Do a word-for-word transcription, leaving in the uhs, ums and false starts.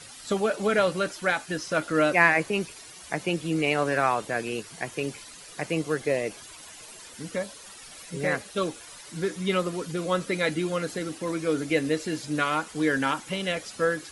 So what what else? Let's wrap this sucker up. Yeah, I think I think you nailed it all, Dougie. I think I think we're good. Okay. Okay. Yeah. So, the, you know, the the one thing I do want to say before we go is, again, this is not, we are not pain experts.